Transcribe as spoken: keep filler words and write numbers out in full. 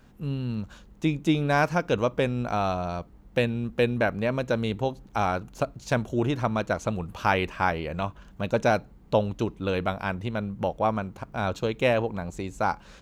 อืมจริงๆนะถ้าเกิดว่าเป็นเอ่อเป็นเป็นแบบนี้มันจะมีพวกอ่าแชมพูที่ทำมาจากสมุนไพรไทยอ่ะเนาะมันก็จะตรงจุดเลยบางอันที่มันบอกว่ามันอ่าช่วยแก้พวกหนังศีรษะ